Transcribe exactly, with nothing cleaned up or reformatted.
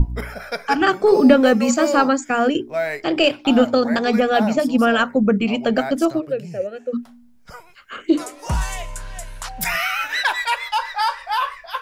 Karena aku udah nggak bisa sama sekali. Like, kan kayak tidur telentang aja nggak bisa. So gimana sorry. Aku berdiri tegak itu aku nggak bisa banget tuh.